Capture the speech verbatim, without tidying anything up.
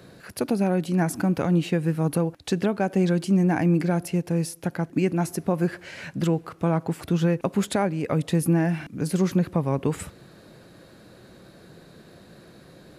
Co to za rodzina? Skąd oni się wywodzą? Czy droga tej rodziny na emigrację to jest taka jedna z typowych dróg Polaków, którzy opuszczali ojczyznę z różnych powodów?